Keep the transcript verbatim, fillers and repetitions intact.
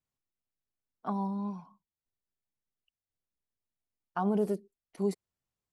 어. 아무래도 도시